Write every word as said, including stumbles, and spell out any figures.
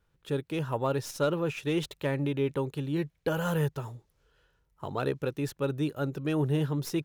Picture के हमारे सर्वश्रेष्ठ कैंडिडेटों के लिए डरा रहता हूँ। हमारे प्रतिस्पर्धी अंत में उन्हें हमसे